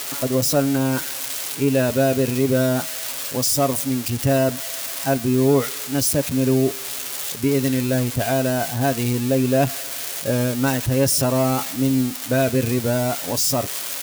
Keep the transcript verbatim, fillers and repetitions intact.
قد وصلنا إلى باب الربا والصرف من كتاب البيوع. نستكمل بإذن الله تعالى هذه الليلة ما تيسر من باب الربا والصرف.